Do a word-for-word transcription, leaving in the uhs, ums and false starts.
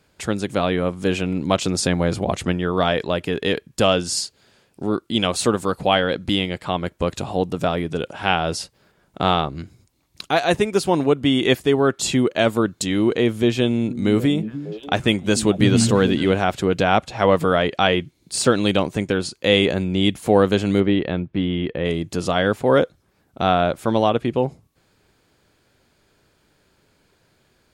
intrinsic value of Vision, much in the same way as Watchmen. You're right. Like it, it does, re, you know, sort of require it being a comic book to hold the value that it has. Um, I, I think this one would be, if they were to ever do a Vision movie, I think this would be the story that you would have to adapt. However, I, I certainly don't think there's A, a need for a Vision movie, and B, a desire for it uh, from a lot of people.